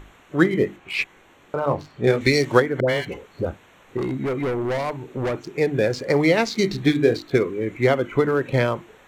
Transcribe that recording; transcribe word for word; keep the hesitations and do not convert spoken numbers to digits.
read it. What else? You know, be a great evangelist. Yeah. You'll, you'll love what's in this. And we ask you to do this too. If you have a Twitter account,